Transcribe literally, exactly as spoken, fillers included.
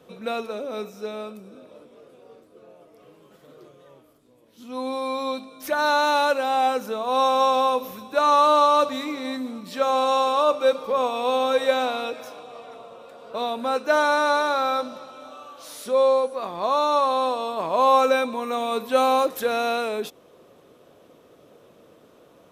قبل الأذان زودتر از آفتاب اینجا به پایت آمدم، صبح‌ها حال مناجاتش